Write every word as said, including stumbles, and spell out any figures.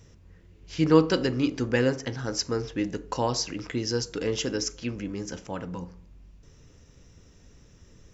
he noted the need to balance enhancements with the cost increases to ensure the scheme remains affordable